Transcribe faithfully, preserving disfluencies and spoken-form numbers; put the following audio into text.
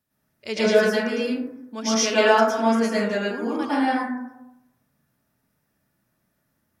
اجازه بدیم مشکلات ما رو زنده به گور کنن